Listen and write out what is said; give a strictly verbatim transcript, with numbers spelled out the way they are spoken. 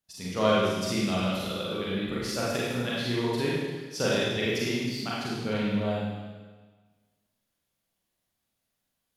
drivers and team lineups are, are going to be pretty static for the next year or two. Certainly the bigger teams, Max isn't going anywhere.